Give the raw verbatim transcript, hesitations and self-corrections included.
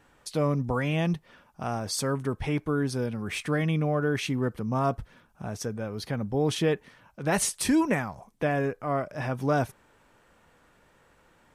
Stone brand, uh, served her papers and a restraining order. She ripped them up, uh, said that was kind of bullshit. That's two now that are have left.